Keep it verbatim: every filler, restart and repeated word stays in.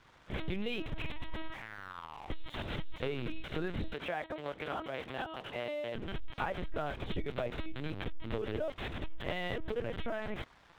unique. Hey, so this is the track I'm working on right now, and I just got Sugar Bites Unique loaded up, and we're gonna try and